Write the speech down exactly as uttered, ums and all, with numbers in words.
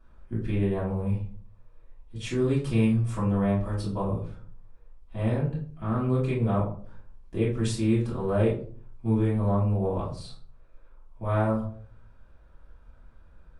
repeated Emily. It surely came from the ramparts above, and, on looking up, they perceived a light moving along the walls, while